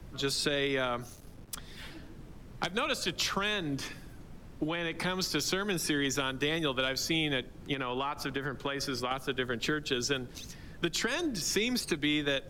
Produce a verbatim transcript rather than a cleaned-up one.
Just say, uh, I've noticed a trend when it comes to sermon series on Daniel that I've seen at, you know, lots of different places, lots of different churches. And the trend seems to be that